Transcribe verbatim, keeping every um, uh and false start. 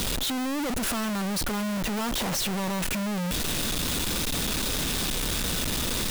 She knew that the farmer was going into Rochester that afternoon.